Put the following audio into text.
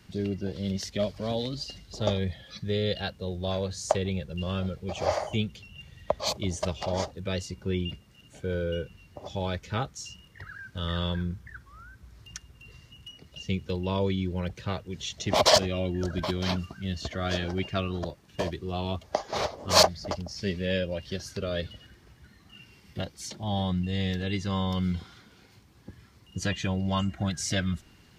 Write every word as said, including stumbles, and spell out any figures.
do with the anti-scalp rollers. So they're at the lowest setting at the moment, which I think is the high, basically for high cuts. Um, I think the lower you want to cut, which typically I will be doing in Australia, we cut it a lot, a fair bit lower. Um, so you can see there, like yesterday, that's on there, that is on, it's actually on one point seven